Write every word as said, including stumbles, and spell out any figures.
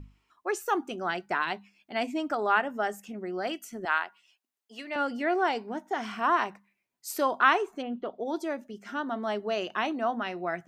or something like that. And I think a lot of us can relate to that. You know, you're like, what the heck? So I think the older I've become, I'm like, wait, I know my worth.